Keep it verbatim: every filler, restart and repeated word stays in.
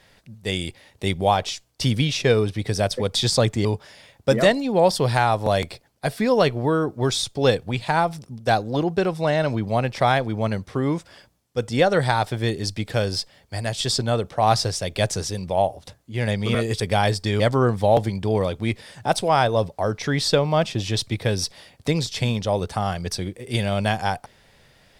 They they watch T V shows because that's what's just like the. But yep. then you also have like I feel like we're we're split. We have that little bit of land and we want to try it. We want to improve. But the other half of it is because, man, that's just another process that gets us involved. You know what I mean? Right. It's a guys do ever evolving door. Like we, that's why I love archery so much, is just because things change all the time. It's a, you know, and that,